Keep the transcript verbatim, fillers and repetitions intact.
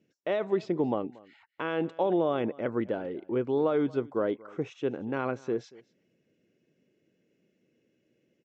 every single month and online every day with loads of great Christian analysis,